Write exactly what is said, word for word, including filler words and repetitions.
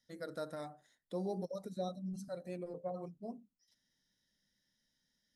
नहीं करता था। तो वो बहुत ज्यादा मिस करते हैं लोग बाग उनको।